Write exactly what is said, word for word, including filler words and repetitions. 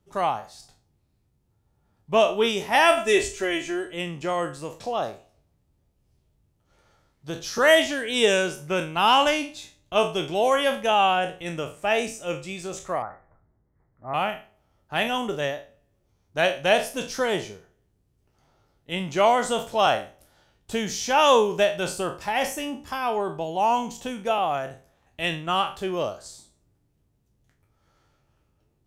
Christ. But we have this treasure in jars of clay. The treasure is the knowledge of the glory of God in the face of Jesus Christ. All right? Hang on to that. That that's the treasure. In jars of clay. To show that the surpassing power belongs to God and not to us.